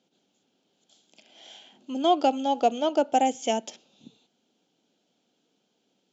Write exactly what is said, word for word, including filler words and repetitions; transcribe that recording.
много много много поросят